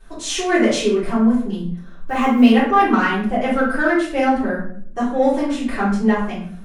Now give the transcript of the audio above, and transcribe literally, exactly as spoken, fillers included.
felt sure that she would come with me, but had made up my mind that if her courage failed her, the whole thing should come to nothing.